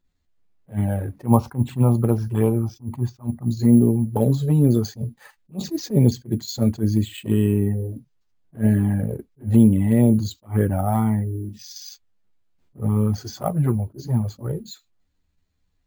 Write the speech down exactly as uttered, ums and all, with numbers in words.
É, tem umas cantinas brasileiras assim que estão produzindo bons vinhos assim. Não sei se aí no Espírito Santo existe é, vinhedos, parreirais. Ah, você sabe de alguma coisa em relação a isso?